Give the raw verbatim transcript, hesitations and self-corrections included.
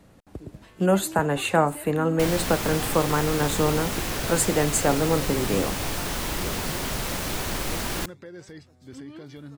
No obstant això, finalment es va transformar en una zona residencial de Montevideo.